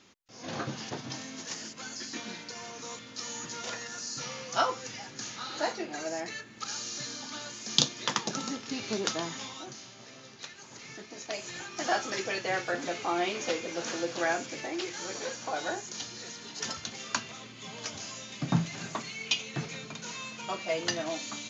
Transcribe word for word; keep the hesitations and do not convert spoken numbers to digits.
Oh, what's that doing over there? You put it there. It's like, I thought somebody put it there for him to find so he could look, look around for things, which is clever. Okay, no.